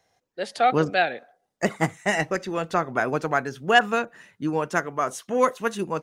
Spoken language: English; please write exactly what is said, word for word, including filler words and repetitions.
Let's talk What's, about it. What you want to talk about? You want to talk about this weather? You want to talk about sports? What you want